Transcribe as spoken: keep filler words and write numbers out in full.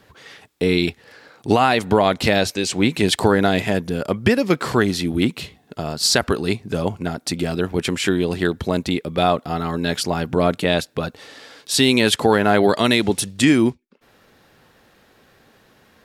a live broadcast this week, as Corey and I had a bit of a crazy week, uh, separately, though, not together, which I'm sure you'll hear plenty about on our next live broadcast. But seeing as Corey and I were unable to do